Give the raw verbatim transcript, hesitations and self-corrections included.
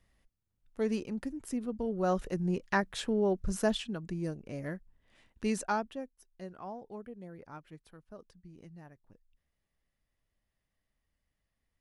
For the inconceivable wealth in the actual possession of the young heir, these objects and all ordinary objects were felt to be inadequate.